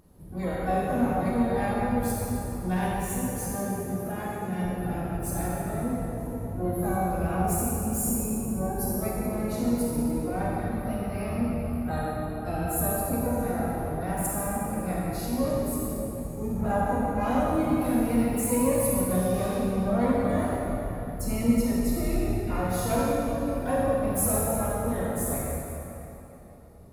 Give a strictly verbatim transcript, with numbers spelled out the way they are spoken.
We are open our regular hours, nine to six, Monday through Friday, nine to five on Saturday. We're following all C D C rules and regulations. We write everything down. Our uh, salespeople have a mask on, we have insurance. We welcome all of you to come in and see us. We're going to be open in the morning, ten to two. Our show will be open and so on.